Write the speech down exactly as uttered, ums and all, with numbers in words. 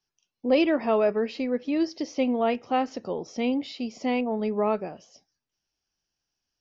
Later, however, she refused to sing light classical, saying she sang only ragas.